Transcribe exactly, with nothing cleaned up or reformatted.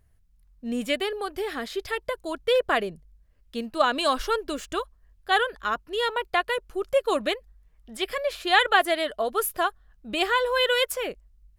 নিজেদের মধ্যে হাসিঠাট্টা করতেই পারেন, কিন্তু আমি অসন্তুষ্ট কারণ আপনি আমার টাকায় ফুর্তি করবেন যেখানে শেয়ার বাজারের অবস্থা বেহাল হয়ে রয়েছে।